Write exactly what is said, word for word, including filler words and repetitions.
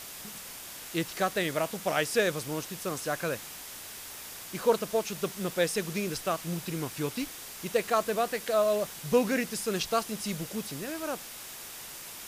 И етиката ми, брато, прави се, възможностите са навсякъде. И хората почват да, на петдесет години да стават мутри мафиоти и те казват, бате, българите са нещастници и бокуци. Не бе, брат.